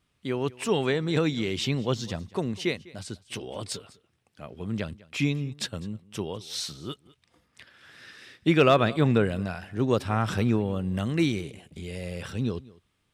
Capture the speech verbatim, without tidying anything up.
有作为没有野心，我只讲贡献，那是浊者啊。我们讲君臣佐使，一个老板用的人啊，如果他很有能力，也很有